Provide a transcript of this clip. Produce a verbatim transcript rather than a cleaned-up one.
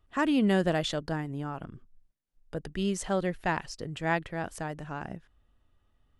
How do you know that I shall die in the autumn?" But the bees held her fast and dragged her outside the hive.